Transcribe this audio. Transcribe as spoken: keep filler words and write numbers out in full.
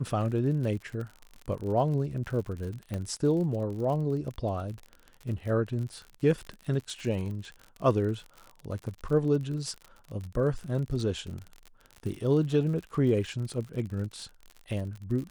founded in nature, but wrongly interpreted and still more wrongly applied, inheritance, gift, and exchange, others, like the privileges of birth and position, the illegitimate creations of ignorance and brute